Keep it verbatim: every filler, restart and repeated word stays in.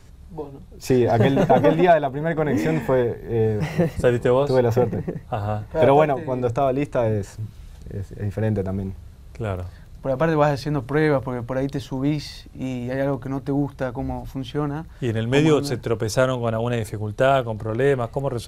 Vos, ¿no? Sí, aquel, aquel día de la primera conexión fue... Eh, ¿Saliste vos? Tuve la suerte. Ajá. Pero bueno, cuando estaba lista es, es, es diferente también. Claro. Por aparte vas haciendo pruebas, porque por ahí te subís y hay algo que no te gusta, cómo funciona. ¿Y en el medio se tropezaron con alguna dificultad, con problemas? ¿Cómo resolvieron?